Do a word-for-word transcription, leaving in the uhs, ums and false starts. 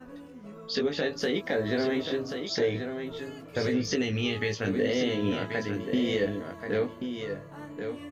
Você gostar disso aí, cara? Geralmente não sei. sei. Geralmente, talvez no cineminha, às vezes também, academia, entendeu? entendeu?